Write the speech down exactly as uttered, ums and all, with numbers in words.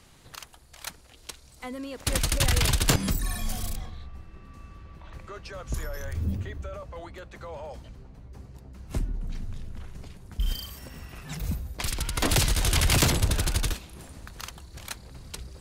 Enemy appears C I A. Good job, C I A. Keep that up and we get to go home.